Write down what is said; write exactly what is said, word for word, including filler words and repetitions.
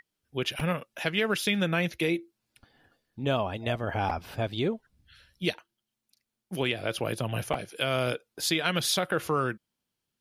which I don't, have you ever seen The Ninth Gate? No, I never have. Have you? Yeah. Well, yeah, that's why it's on my five. Uh, see, I'm a sucker for